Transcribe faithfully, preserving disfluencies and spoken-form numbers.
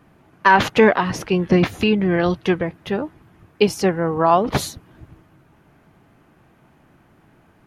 After asking the funeral director, Is there a Rolfs?